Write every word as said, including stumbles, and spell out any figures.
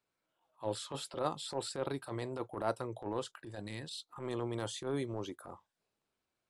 El sostre sol ser ricament decorat en colors cridaners amb il·luminació i música.